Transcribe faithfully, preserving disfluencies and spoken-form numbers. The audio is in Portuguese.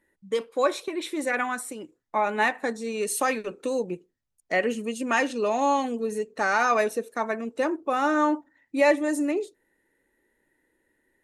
Depois que eles fizeram assim, ó, na época de só YouTube, eram os vídeos mais longos e tal, aí você ficava ali um tempão, e às vezes nem